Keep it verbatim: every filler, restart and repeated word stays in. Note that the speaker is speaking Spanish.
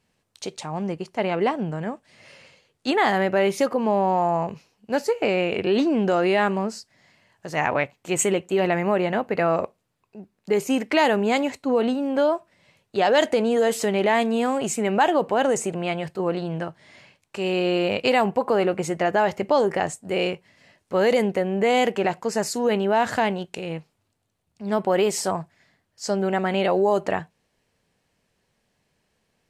che, chabón, ¿de qué estaré hablando, no? Y nada, me pareció como, no sé, lindo, digamos. O sea, bueno, qué selectiva es la memoria, ¿no? Pero decir, claro, mi año estuvo lindo y haber tenido eso en el año y sin embargo poder decir mi año estuvo lindo. Que era un poco de lo que se trataba este podcast, de poder entender que las cosas suben y bajan y que no por eso son de una manera u otra.